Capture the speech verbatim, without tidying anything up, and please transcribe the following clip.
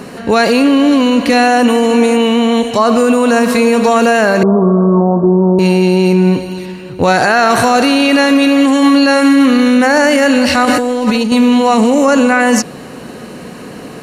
وإن كانوا من قبل لفي ضلال مبين وآخرين منهم لما يلحقوا بهم وهو العزيز